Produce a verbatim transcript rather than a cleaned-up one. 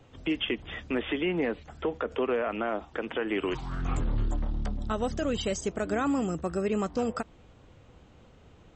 обеспечить население то, которое она контролирует. А во второй части программы мы поговорим о том, как